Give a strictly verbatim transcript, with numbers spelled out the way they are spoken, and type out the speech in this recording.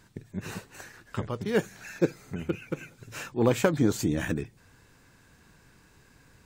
Kapatıyor. Ulaşamıyorsun yani.